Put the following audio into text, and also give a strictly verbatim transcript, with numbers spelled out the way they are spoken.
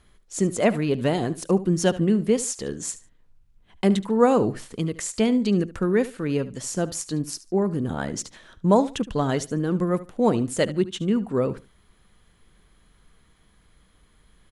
since every advance opens up new vistas, and growth in extending the periphery of the substance organized multiplies the number of points at which new growth